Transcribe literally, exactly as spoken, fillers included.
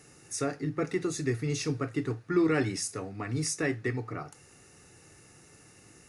Il partito si definisce un partito pluralista, umanista e democratico.